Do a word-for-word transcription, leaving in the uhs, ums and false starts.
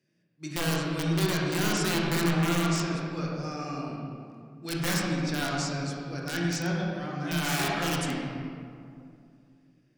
Because when you look at Beyonce, been around since what, um, with Destiny Child since what, ninety-seven? Around ninety-seven? Nah, early two.